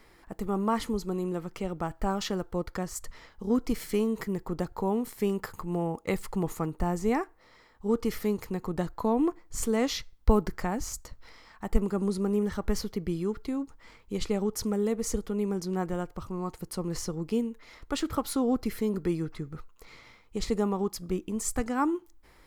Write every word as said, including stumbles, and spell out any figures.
אתם ממש מוזמנים לבקר באתר של הפודקאסט רותי פינק נקודה קום, פינק כמו F כמו פנטזיה, רותי פינק נקודה קום סלש פודקאסט. אתם גם מוזמנים לחפש אותי ביוטיוב, יש לי ערוץ מלא בסרטונים על תזונה דלת פחמימות וצום לסירוגין, פשוט חפשו רותי פינק ביוטיוב. יש לי גם ערוץ באינסטגרם,